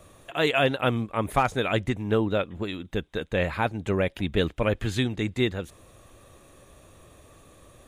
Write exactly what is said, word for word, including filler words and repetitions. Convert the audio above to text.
I, I, I'm I'm fascinated. I didn't know that, we, that that they hadn't directly built, but I presume they did have.